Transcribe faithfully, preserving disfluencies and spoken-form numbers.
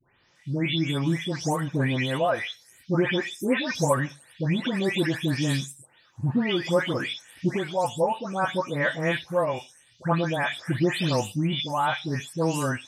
may be the least important thing in your life. But if it is important, then you can make a decision really quickly. Because while both the MacBook Air and Pro come in that traditional bead-blasted silver and